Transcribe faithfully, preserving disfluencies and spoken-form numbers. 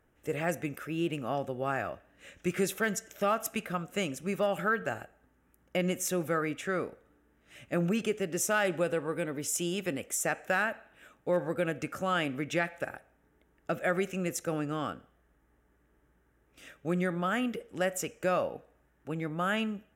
that has been creating all the while. Because, friends, thoughts become things. We've all heard that. And it's so very true. And we get to decide whether we're going to receive and accept that, or we're going to decline, reject that, of everything that's going on. When your mind lets it go, when your mind